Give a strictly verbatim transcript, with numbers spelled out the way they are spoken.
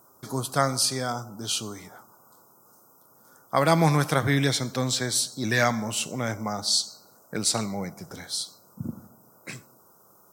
circunstancia de su vida. Abramos nuestras Biblias entonces y leamos una vez más el Salmo veintitrés.